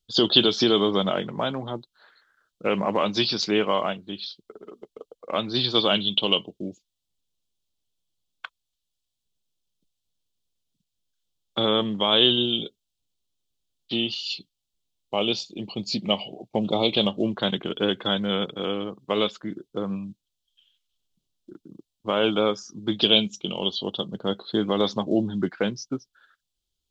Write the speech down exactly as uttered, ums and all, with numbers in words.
ist ja okay, dass jeder da seine eigene Meinung hat. Ähm, aber an sich ist Lehrer eigentlich, äh, an sich ist das eigentlich ein toller Beruf. Ähm, weil ich, weil es im Prinzip nach, vom Gehalt her nach oben keine, Gre- äh, keine, äh, weil das, ge- ähm, weil das begrenzt, genau das Wort hat mir gerade gefehlt, weil das nach oben hin begrenzt ist.